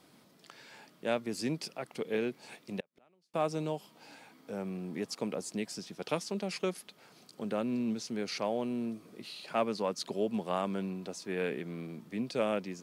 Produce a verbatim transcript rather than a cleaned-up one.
Ja, wir sind aktuell in der Planungsphase noch. Ähm, jetzt kommt als nächstes die Vertragsunterschrift. Und dann müssen wir schauen, ich habe so als groben Rahmen, dass wir im Winter die